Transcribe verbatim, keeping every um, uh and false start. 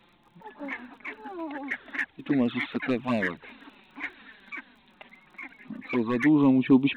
I tu masz jeszcze kawałek. Co za dużo musiał być